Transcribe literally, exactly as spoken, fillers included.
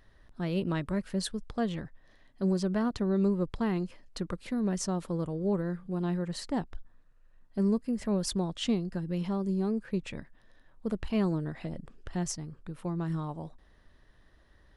I ate my breakfast with pleasure, and was about to remove a plank to procure myself a little water when I heard a step, and looking through a small chink I beheld a young creature, with a pail on her head, passing before my hovel.